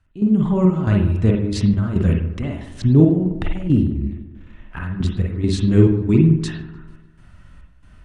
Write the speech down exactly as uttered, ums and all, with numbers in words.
In her eye there is neither death nor pain, and there is no winter.